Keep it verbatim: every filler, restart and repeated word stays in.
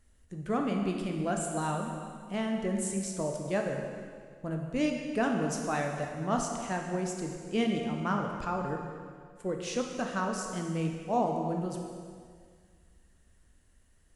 The drumming became less loud and then ceased altogether when a big gun was fired that must have wasted any amount of powder, for it shook the house and made all the windows